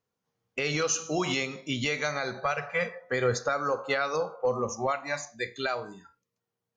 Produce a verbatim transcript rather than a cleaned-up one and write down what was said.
Ellos huyen y llegan al parque pero está bloqueado por los guardias de Claudia.